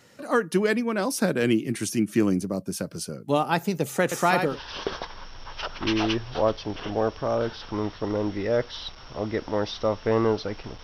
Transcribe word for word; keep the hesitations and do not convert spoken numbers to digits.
Or do anyone else had any interesting feelings about this episode? Well, I think the Fred Freiberg. Be watching for more products coming from N V X. I'll get more stuff in as I can